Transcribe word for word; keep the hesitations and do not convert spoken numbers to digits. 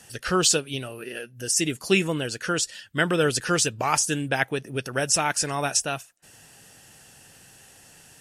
the curse of, you know, the city of Cleveland. There's a curse. Remember there was a curse at Boston back with, with the Red Sox and all that stuff.